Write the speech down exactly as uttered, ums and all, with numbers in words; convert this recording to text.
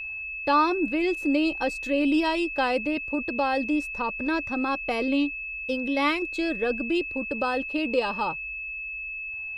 टाम विल्स ने आस्ट्रेलियाई कायदे फुटबाल दी स्थापना थमां पैह्‌लें इंग्लैंड च रग्बी फुटबाल खेढेआ हा।